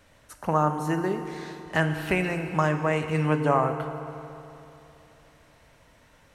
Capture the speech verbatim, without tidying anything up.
clumsily and feeling my way in the dark.